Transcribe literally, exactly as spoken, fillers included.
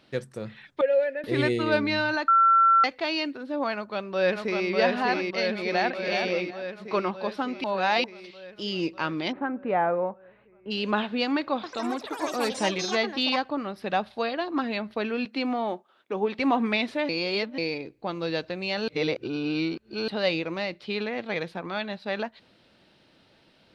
¿cierto? Pero bueno, sí le tuve Eh, miedo a la acá y entonces, bueno, cuando decidí cuando viajar, decidí emigrar, eh, decidí, conozco Santiago y amé Santiago. Y más bien me costó mucho co- eh, salir de allí a conocer afuera, más bien fue el último, los últimos meses de, de cuando ya tenía el, el- el hecho de irme de Chile, regresarme a Venezuela.